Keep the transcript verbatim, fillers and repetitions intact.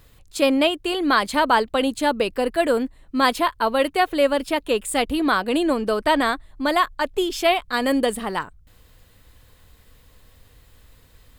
चेन्नईतील माझ्या बालपणीच्या बेकरकडून माझ्या आवडत्या फ्लेवरच्या केकसाठी मागणी नोंदवताना मला अतिशय आनंद झाला.